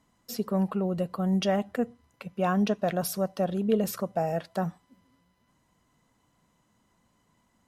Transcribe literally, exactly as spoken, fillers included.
Si conclude con Jack che piange per la sua terribile scoperta.